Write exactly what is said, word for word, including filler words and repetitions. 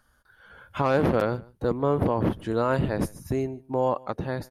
However, the month of July has seen more attacks